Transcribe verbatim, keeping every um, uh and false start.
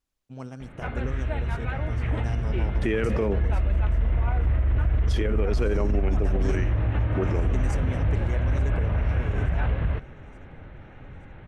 como la mitad de los guerreros Z, entonces era, no, no, no puede ser, no Cierto, puede ser. cierto, ese era un Y momento muy, también muy loco. en esa misma pelea cuando le pegaban a Vegeta,